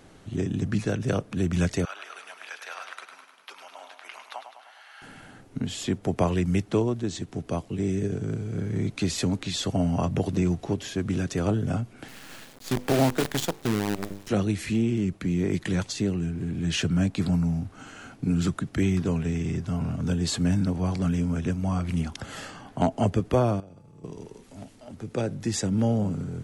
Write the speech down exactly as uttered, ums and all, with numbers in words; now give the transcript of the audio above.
les, les, bilatéral, les bilatérales, les réunions bilatérales que nous demandons depuis longtemps. C'est pour parler méthode, c'est pour parler euh, questions qui seront abordées au cours de ce bilatéral-là. C'est pour en quelque sorte euh, clarifier et puis éclaircir le, le, les chemins qui vont nous, nous occuper dans les, dans, dans les semaines, voire dans les, les mois à venir. On ne peut pas, on peut pas décemment... Euh,